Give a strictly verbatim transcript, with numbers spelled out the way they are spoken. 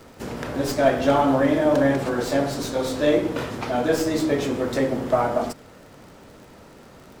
This guy, John Marino, ran for San Francisco State. Uh, this, these pictures were taken by about